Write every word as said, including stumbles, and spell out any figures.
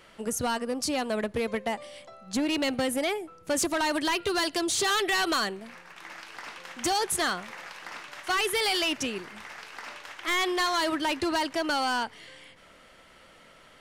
നമുക്ക് സ്വാഗതം ചെയ്യാം നമ്മുടെ പ്രിയപ്പെട്ട jury മെമ്പേഴ്സിനെ. First of all I would like to welcome Shaan Rahman, Jyotsna, Faisal L eighteen, and now I would like to welcome our